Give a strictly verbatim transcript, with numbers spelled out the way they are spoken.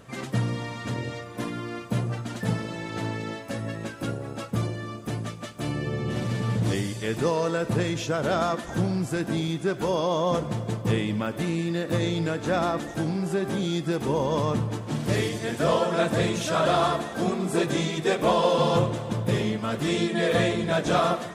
ای عدالت ای شرف خون ز دیده بار، ای مدینه ای نجف خون ز دیده بار. ای عدالت ای شرف خون ز دیده بار، ای مدینه ای نجف